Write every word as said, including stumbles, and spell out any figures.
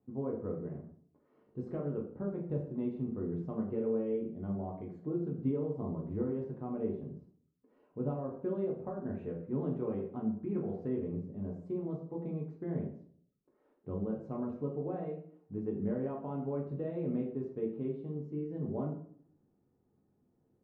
Voy program. Discover the perfect destination for your summer getaway and unlock exclusive deals on luxurious accommodations. With our affiliate partnership, you'll enjoy unbeatable savings and a seamless booking experience. Don't let summer slip away. Visit Marriott Bonvoy today and make this vacation season one